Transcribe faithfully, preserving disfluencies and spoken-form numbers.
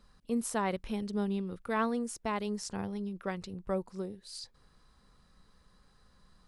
Inside, a pandemonium of growling, spatting, snarling, and grunting broke loose.